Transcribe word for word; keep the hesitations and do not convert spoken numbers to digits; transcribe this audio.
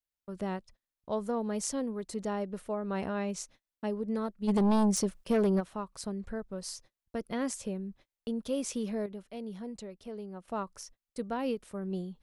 that, although my son were to die before my eyes, I would not be the means of killing a fox on purpose, but asked him, in case he heard of any hunter killing a fox, to buy it for me,